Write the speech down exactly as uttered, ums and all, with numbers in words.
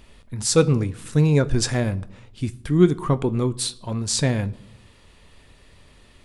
And suddenly, flinging up his hand, he threw the crumpled notes on the sand.